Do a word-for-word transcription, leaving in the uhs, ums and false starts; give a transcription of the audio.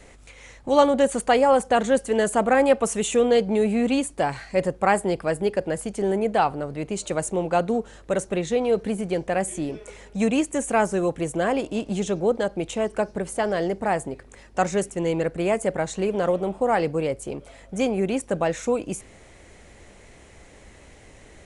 В Улан-Удэ состоялось торжественное собрание, посвященное Дню юриста. Этот праздник возник относительно недавно, в две тысячи восьмом году, по распоряжению президента России. Юристы сразу его признали и ежегодно отмечают как профессиональный праздник. Торжественные мероприятия прошли в Народном хурале Бурятии. День юриста – большой и